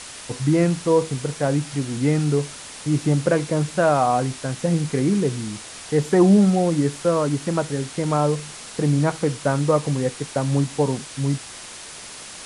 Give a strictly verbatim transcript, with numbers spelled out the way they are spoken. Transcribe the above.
los vientos, siempre se va distribuyendo y siempre alcanza a distancias increíbles y ese humo y, eso, y ese material quemado termina afectando a comunidades que están muy, por, muy